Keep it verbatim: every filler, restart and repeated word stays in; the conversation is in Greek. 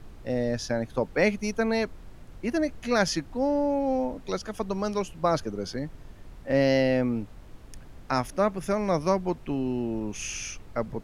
ε, σε ανοιχτό παίχτη. Ήτανε, ήτανε κλασικό, κλασικά fundamentals του μπάσκετ, ρε, εσύ. Ε, αυτά που θέλω να δω από τους, από